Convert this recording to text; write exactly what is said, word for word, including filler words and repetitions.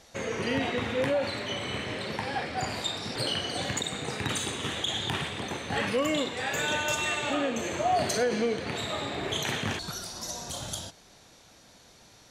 Move. Hey, move.